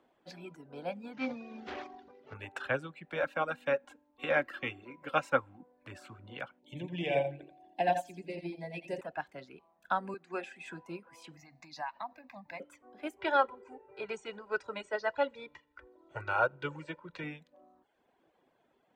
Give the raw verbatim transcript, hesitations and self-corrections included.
de Mélanie et Denis. On est très occupés à faire la fête et à créer, grâce à vous, des souvenirs inoubliables. Alors si vous avez une anecdote à partager, un mot doux à chuchoter ou si vous êtes déjà un peu pompette, respirez un bon coup et laissez-nous votre message après le bip. On a hâte de vous écouter.